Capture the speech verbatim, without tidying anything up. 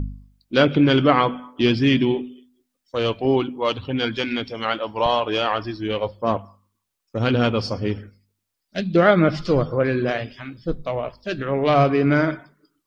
لكن البعض يزيد فيقول وأدخلنا الجنة مع الأبرار يا عزيز يا غفار، فهل هذا صحيح؟ الدعاء مفتوح ولله الحمد في الطواف، تدعو الله بما